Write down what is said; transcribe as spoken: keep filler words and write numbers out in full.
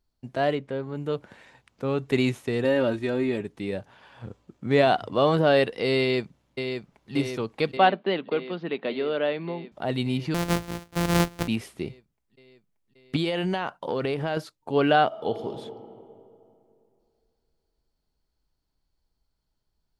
cantar y todo el mundo todo triste, era demasiado divertida. Vea, vamos a ver, eh, eh, listo, ¿qué parte del cuerpo se le cayó a Doraemon al inicio triste? Pierna, orejas, cola, ojos.